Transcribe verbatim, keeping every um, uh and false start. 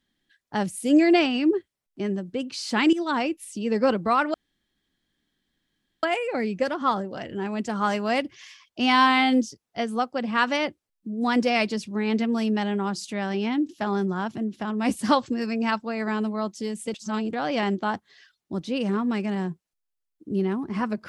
of seeing your name in the big shiny lights. You either go to Broadway or you go to Hollywood. And I went to Hollywood, and as luck would have it, one day I just randomly met an Australian, fell in love, and found myself moving halfway around the world to Sydney, Australia, and thought, well, gee, how am I going to, you know, have a